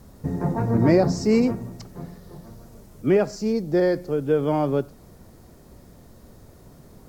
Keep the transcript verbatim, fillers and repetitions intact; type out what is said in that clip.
Merci. Merci d'être devant votre